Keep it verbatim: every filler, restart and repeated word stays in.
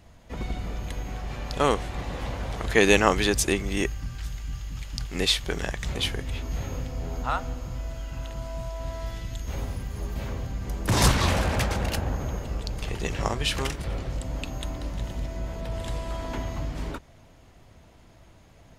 Oh. Okay, den habe ich jetzt irgendwie nicht bemerkt, nicht wirklich. Ha? Okay, den habe ich wohl.